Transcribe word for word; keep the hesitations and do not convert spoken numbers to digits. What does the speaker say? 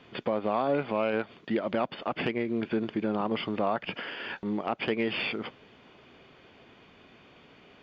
ist basal, weil die Erwerbsabhängigen sind, wie der Name schon sagt, abhängig